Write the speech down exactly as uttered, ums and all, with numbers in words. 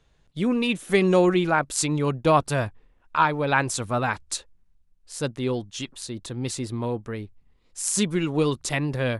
You need fear no relapse in your daughter. I will answer for that, said the old gypsy to Missus Mowbray. Sybil will tend her.